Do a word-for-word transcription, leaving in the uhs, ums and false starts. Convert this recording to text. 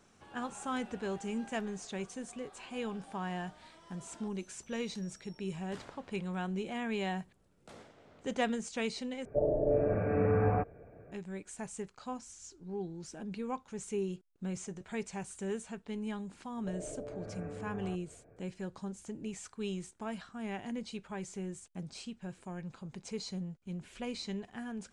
Outside the building, demonstrators lit hay on fire and small explosions could be heard popping around the area. The demonstration is over excessive costs, rules and bureaucracy. Most of the protesters have been young farmers supporting families. They feel constantly squeezed by higher energy prices and cheaper foreign competition, inflation and